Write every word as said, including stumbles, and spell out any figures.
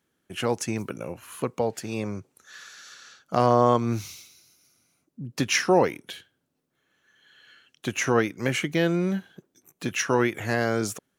N H L team, but no football team. Um, Detroit. Detroit, Michigan. Detroit has